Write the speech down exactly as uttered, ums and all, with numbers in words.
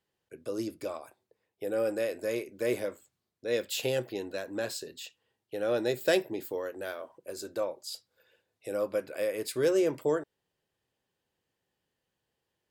but believe God, you know, and they, they, they have, they have championed that message, you know, and they thank me for it now as adults, you know, but it's really important.